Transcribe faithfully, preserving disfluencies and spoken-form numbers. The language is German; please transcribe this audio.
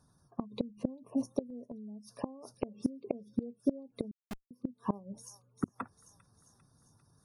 Auf dem Filmfestival in Moskau erhielt er hierfür den Goldenen Preis.